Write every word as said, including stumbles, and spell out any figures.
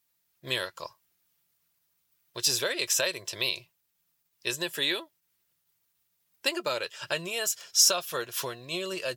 Miracle. Which is very exciting to me. Isn't it for you? Think about it. Aeneas suffered for nearly a